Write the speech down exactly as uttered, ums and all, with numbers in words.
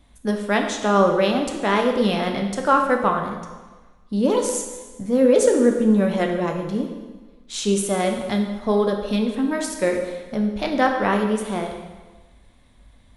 The French doll ran to Raggedy Ann and took off her bonnet. "Yes, there is a rip in your head, Raggedy," she said, and pulled a pin from her skirt and pinned up Raggedy's head.